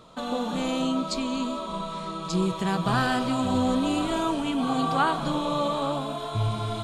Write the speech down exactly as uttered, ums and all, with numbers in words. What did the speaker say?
Corrente de trabalho, união e muito ardor.